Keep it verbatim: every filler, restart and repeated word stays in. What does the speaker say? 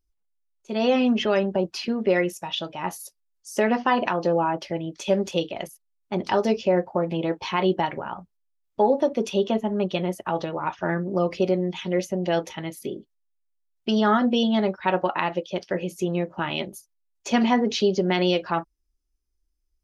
Today, I am joined by two very special guests, certified elder law attorney Tim Takis and elder care coordinator Patty Bedwell, both of the Takis and McGinnis elder law firm located in Hendersonville, Tennessee. Beyond being an incredible advocate for his senior clients, Tim has achieved many accomplishments